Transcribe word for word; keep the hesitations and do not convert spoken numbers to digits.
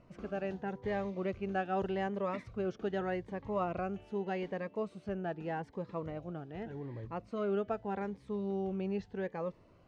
Ezketaren tartean gurekin da gaur Leandro Azkue, Eusko Jaurlaritzako arrantzu gaietarako zuzendaria. Azkue jauna, egunon, eh? Egunon bai. Atzo Europako arrantzu ministroek adostu